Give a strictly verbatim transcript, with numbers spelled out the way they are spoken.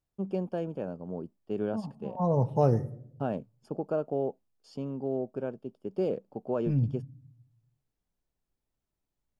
点検隊みたいなのがもう行ってるらしくて、ああ、はい。はい。そこからこう、信号を送られてきてて、ここはうん。行け